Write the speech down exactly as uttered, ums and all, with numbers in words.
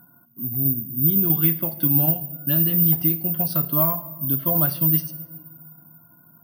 vous minorez fortement l'indemnité compensatoire de formation destinée